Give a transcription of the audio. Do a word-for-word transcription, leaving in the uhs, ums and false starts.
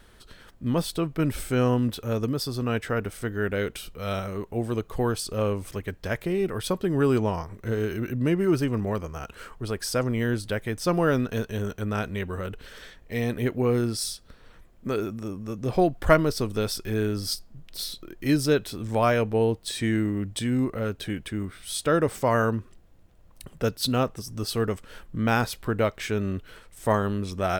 Must have been filmed, uh, the missus and I tried to figure it out, uh, over the course of like a decade or something really long. Uh, maybe it was even more than that. It was like seven years, decade, somewhere in, in, in that neighborhood. And it was, the, the, the whole premise of this is, is it viable to do, uh, to, to start a farm that's not the, the sort of mass production farms that